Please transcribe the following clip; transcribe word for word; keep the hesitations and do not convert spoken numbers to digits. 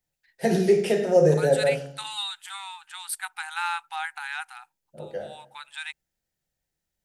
लिखित वो देते हैं पर। कॉन्जरिंग तो जो जो उसका पहला पार्ट आया था, तो ओके। वो कॉन्जरिंग